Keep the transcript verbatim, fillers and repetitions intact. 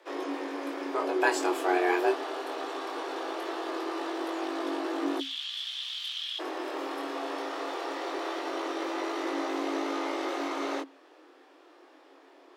Not the best off-roader ever.